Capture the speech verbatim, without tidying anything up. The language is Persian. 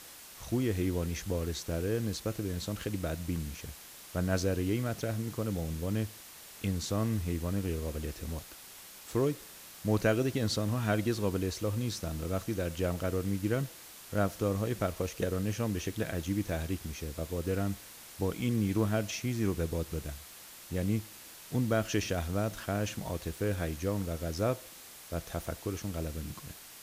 خوی حیوانیش بارزتره نسبت به انسان خیلی بدبین میشه و نظریه‌ای مطرح میکنه با عنوان انسان حیوان غیر قابل اعتماد. فروید معتقده که انسان‌ها هرگز قابل اصلاح نیستند و وقتی در جمع قرار میگیرن رفتارهای پرخاشگرانه‌شان به شکل عجیبی تحریک میشه و قادرن با این نیرو هر چیزی رو به باد بدن. یعنی اون بخش شهوت، خشم، عاطفه، هیجان و غضب و تفکرشون غلبه میکنه.